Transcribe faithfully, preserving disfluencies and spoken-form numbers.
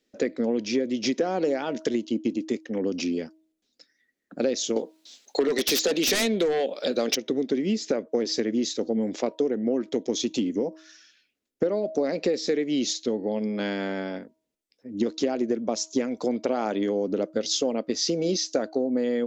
tecnologia digitale e altri tipi di tecnologia. Adesso quello che ci sta dicendo eh, da un certo punto di vista può essere visto come un fattore molto positivo, però può anche essere visto con eh, gli occhiali del bastian contrario della persona pessimista come